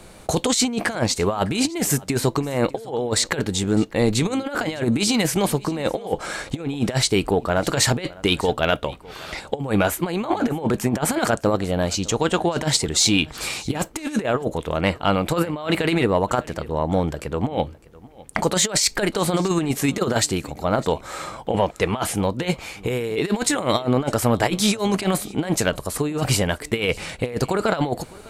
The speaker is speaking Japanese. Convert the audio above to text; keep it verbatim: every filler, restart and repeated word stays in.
今年に関してはビジネスっていう側面をしっかりと自分、えー、自分の中にあるビジネスの側面を世に出していこうかなとか喋っていこうかなと思います。まあ今までも別に出さなかったわけじゃないし、ちょこちょこは出してるし、やってるであろうことはね、あの当然周りから見れば分かってたとは思うんだけども、今年はしっかりとその部分についてを出していこうかなと思ってますので、えー、で、もちろん、あの、なんかその大企業向けのなんちゃらとかそういうわけじゃなくて、えっと、これからもう、